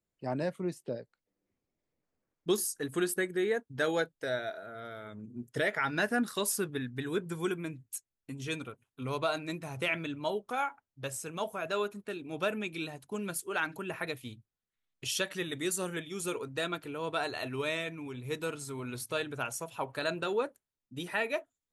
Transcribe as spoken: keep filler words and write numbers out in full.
يعني ايه فول ستاك؟ بص، الفول ستاك ديت دوت آه، آه، تراك عامة خاص بال- بالويب ديفلوبمنت ان جنرال، اللي هو بقى ان انت هتعمل موقع، بس الموقع دوت انت المبرمج اللي هتكون مسؤول عن كل حاجة فيه. الشكل اللي بيظهر لليوزر قدامك، اللي هو بقى الالوان والهيدرز والستايل بتاع الصفحة والكلام دوت، دي حاجة.